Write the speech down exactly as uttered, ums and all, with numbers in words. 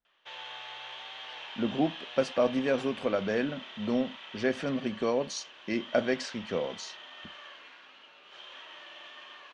Le groupe passe par divers autres labels, dont Geffen Records et Avex Records.